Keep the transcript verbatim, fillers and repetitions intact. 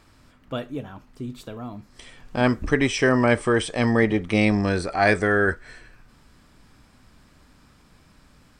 But, you know, to each their own. I'm pretty sure my first M-rated game was either